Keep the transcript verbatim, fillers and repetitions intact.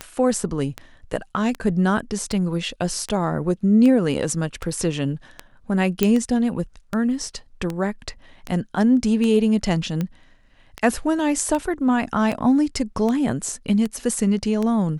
forcibly that I could not distinguish a star with nearly as much precision when I gazed on it with earnest, direct, and undeviating attention as when I suffered my eye only to glance in its vicinity alone.